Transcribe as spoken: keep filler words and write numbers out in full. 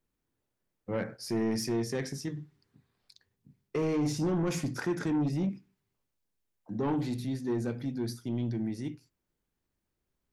Ouais, c'est, c'est, c'est accessible. Et sinon, moi, je suis très, très musique. Donc, j'utilise des applis de streaming de musique.